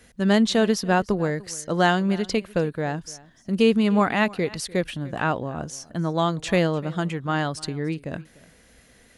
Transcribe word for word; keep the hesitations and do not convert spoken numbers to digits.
The men showed us about the works, allowing me to take photographs, and gave me a more accurate description of the outlaws and the long trail of a hundred miles to Eureka.